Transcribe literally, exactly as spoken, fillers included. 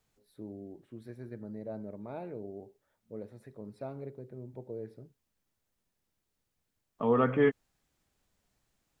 su, sus heces de manera normal o, o las hace con sangre? Cuéntame un poco de eso. Ahora que